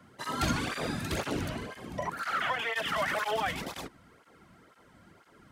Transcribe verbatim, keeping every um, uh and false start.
Friendly escort on the way.